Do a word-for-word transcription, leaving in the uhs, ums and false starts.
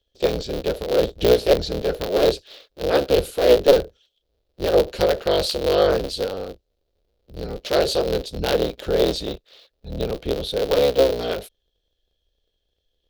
things in different ways, do things in different ways, and not be afraid to, you know, cut across some lines, uh, you know, try something that's nutty, crazy, and, you know, people say, what are you doing that?